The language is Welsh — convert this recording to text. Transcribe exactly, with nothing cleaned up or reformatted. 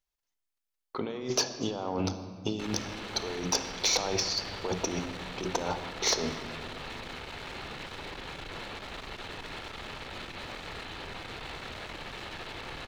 Gwneud iawn, un, dweud, llais, wedi, gyda, llun.